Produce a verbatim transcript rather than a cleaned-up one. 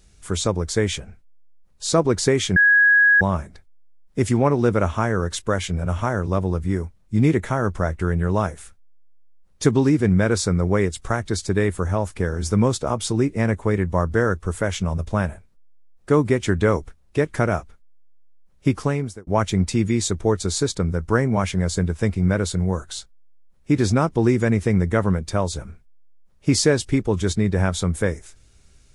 For subluxation. Subluxation blind. If you want to live at a higher expression and a higher level of you, you need a chiropractor in your life. To believe in medicine the way it's practiced today for healthcare is the most obsolete, antiquated, barbaric profession on the planet. Go get your dope, get cut up. He claims that watching T V supports a system that brainwashing us into thinking medicine works. He does not believe anything the government tells him. He says people just need to have some faith.